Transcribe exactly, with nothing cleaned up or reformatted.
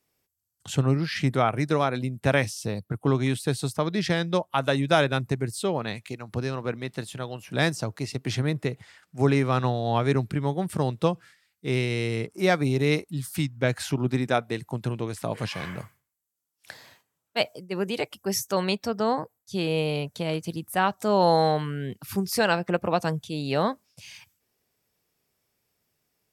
sono riuscito a ritrovare l'interesse per quello che io stesso stavo dicendo, ad aiutare tante persone che non potevano permettersi una consulenza o che semplicemente volevano avere un primo confronto e, e avere il feedback sull'utilità del contenuto che stavo facendo. Beh, devo dire che questo metodo che, che hai utilizzato mh, funziona, perché l'ho provato anche io.